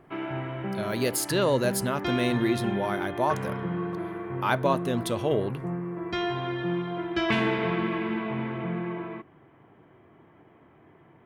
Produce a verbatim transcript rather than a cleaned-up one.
Uh, yet still, that's not the main reason why I bought them. I bought them to hold